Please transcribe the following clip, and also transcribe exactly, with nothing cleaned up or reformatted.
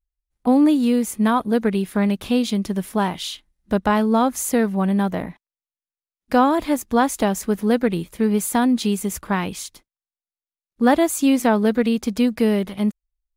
Only use not liberty for an occasion to the flesh, but by love serve one another. God has blessed us with liberty through His Son Jesus Christ. Let us use our liberty to do good and